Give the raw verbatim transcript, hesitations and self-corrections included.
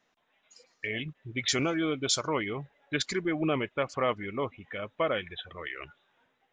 El "Diccionario del desarrollo" describe una metáfora biológica para el desarrollo.